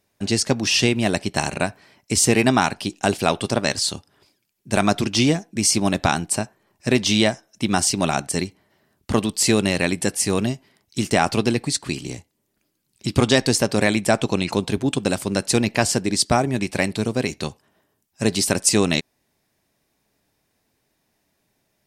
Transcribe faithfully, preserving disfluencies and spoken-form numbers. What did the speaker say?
Francesca Buscemi alla chitarra e Serena Marchi al flauto traverso. Drammaturgia di Simone Panza, regia di Massimo Lazzari, produzione e realizzazione il Teatro delle Quisquilie. Il progetto è stato realizzato con il contributo della Fondazione Cassa di Risparmio di Trento e Rovereto. Registrazione